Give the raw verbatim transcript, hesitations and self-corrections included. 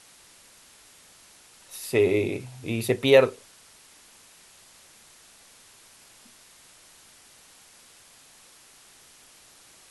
Sí, y se pierde.